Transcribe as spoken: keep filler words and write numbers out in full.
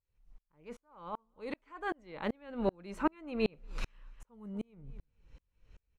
알겠어. 뭐 이렇게 하든지, 아니면 뭐 우리 성현님이 성우님